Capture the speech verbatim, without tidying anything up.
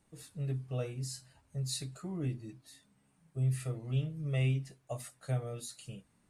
in the place and secured it with a ring made of camel skin.